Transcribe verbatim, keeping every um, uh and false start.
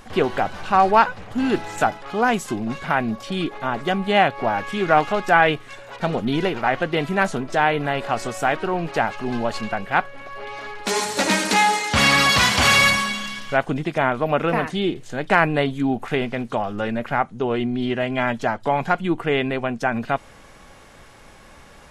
เกี่ยวกับภาวะพืชสัตว์ใกล้สูญพันธุ์ที่อาจย่ำแย่กว่าที่เราเข้าใจทั้งหมดนี้และหลายประเด็นที่น่าสนใจในข่าวสดสายตรงจากกรุงวอชิงตันครับครับคุณธิติการต้องมาเริ่มกันที่สถานการณ์ในยูเครนกันก่อนเลยนะครับโดยมีรายงานจากกองทัพยูเครนในวันจันทร์ครับ